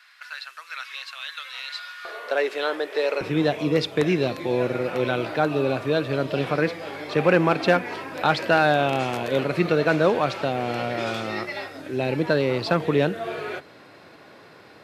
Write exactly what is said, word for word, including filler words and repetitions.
de San Roque, de la ciudad de Sabadell, donde es tradicionalmente recibida y despedida por el alcalde de la ciudad, el señor Antoni Farrés, se pone en marcha hasta el recinto de Can Deu, hasta la ermita de San Julián,